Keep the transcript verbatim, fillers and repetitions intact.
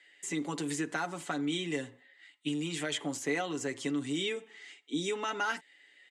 Assim, enquanto eu visitava a família em Lins Vasconcelos, aqui no Rio, e uma marca